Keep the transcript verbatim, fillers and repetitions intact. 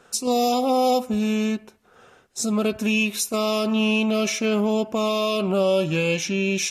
slavit zmrtvých vstání našeho Pána Ježíše